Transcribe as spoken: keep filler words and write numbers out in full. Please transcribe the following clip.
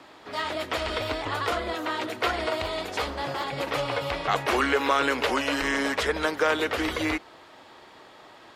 Apole malem boye, chenangale beye.